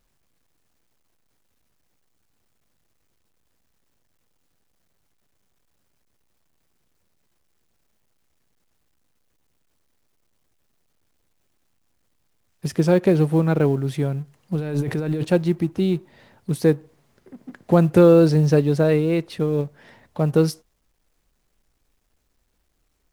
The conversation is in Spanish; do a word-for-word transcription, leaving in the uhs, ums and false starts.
Es que sabe que eso fue una revolución. O sea, desde que salió ChatGPT, usted, ¿cuántos ensayos ha hecho? ¿Cuántos